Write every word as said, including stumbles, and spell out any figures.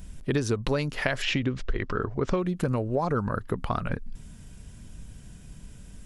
It is a blank half sheet of paper without even a watermark upon it.